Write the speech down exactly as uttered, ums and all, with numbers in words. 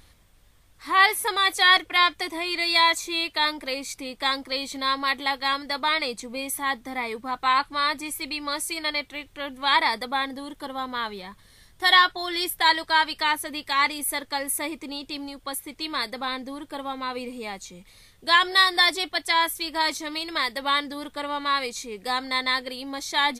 હાલ સમાચાર પ્રાપ્ત થઈ રહ્યા છે કાંકરેજથી. કાંકરેજના માટલા ગામ દબાણે ઝુંબેશ હાથ ધરાઈ. ઉભા પાકમાં જેસીબી મશીન અને ટ્રેક્ટર દ્વારા દબાણ દૂર કરવામાં આવ્યા. થરા પોલીસ, તાલુકા વિકાસ અધિકારી, સર્કલ સહિતની ટીમની ઉપસ્થિતિમાં દબાણ દૂર કરવામાં આવી રહ્યા છે. ગામના અંદાજે પચાસ વીઘા જમીનમાં દબાણ દૂર કરવામાં આવે છે. ગામના નાગરિક મસાજ